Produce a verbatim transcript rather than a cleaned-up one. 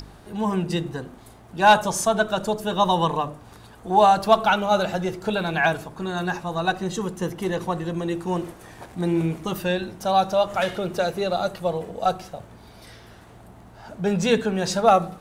مهم جدا. قالت الصدقة تطفي غضب الرب، وأتوقع أنه هذا الحديث كلنا نعرفه كلنا نحفظه، لكن شوف التذكير يا إخواني لما يكون من طفل ترى أتوقع يكون تأثيره أكبر وأكثر. بنجيكم يا شباب